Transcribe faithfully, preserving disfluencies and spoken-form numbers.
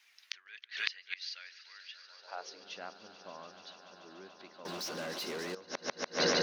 The route continues southward, passing Chapman Pond, and the route becomes an arterial.